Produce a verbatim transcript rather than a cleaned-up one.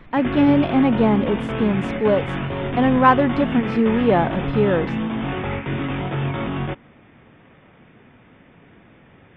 Again and again its skin splits, and a rather different Zuia appears.